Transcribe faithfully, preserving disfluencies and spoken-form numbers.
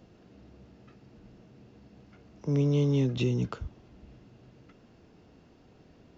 у меня нет денег